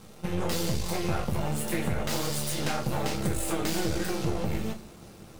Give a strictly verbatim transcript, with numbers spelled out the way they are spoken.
Non qu'on avance, tes avances, il avance que sonne le bon.